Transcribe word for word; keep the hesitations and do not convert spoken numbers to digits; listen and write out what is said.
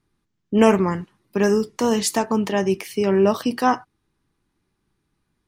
Norman, producto de esta contradicción lógica.